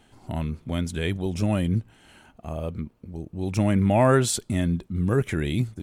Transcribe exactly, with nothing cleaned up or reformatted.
on Wednesday, we'll join um, we'll, we'll join Mars and Mercury,